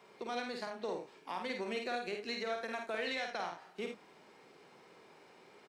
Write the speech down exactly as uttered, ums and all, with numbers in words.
तुम्हाला मी सांगतो, आम्ही भूमिका घेतली जेव्हा त्यांना कळली आता ही